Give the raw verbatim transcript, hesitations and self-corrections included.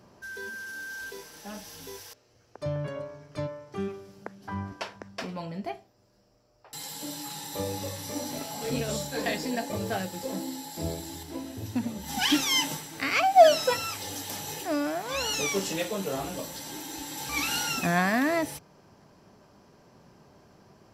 물 먹는데? 이거 잘 신나 검사하고 있어. 아유, 벌써 지낼 건 줄 아는 거. 아.